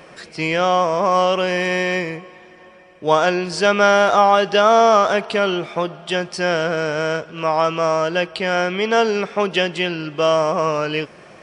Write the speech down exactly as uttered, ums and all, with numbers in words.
اختياري وألزم أعداءك الحجة مع ما لك من الحجج البالغ.